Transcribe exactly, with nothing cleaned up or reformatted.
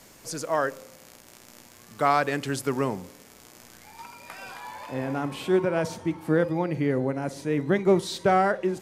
else's art, God enters the room. And I'm sure that I speak for everyone here when I say Ringo Starr is